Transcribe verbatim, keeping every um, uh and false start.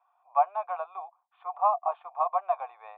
ಬಣ್ಣಗಳಲ್ಲೂ ಶುಭ ಅಶುಭ ಬಣ್ಣಗಳಿವೆ.